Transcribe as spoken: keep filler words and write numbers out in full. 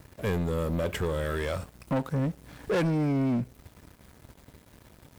in the metro area. Okay. And